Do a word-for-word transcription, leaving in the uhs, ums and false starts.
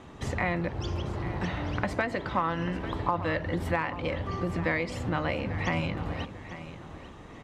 And I suppose a con of it is that it was a very smelly paint.